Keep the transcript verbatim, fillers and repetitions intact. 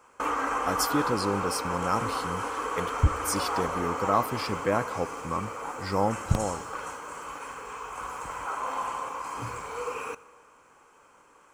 Als vierter Sohn des Monarchen entpuppt sich der biographische Berghauptmann Jean Paul.